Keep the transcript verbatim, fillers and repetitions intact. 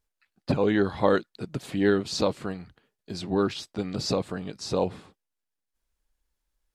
Tell your heart that the fear of suffering is worse than the suffering itself.